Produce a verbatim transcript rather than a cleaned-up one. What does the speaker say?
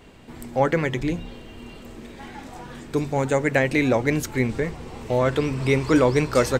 automatically तुम पहुंच जाओगे डायरेक्टली लॉगिन स्क्रीन पे और तुम गेम को लॉगिन कर सकते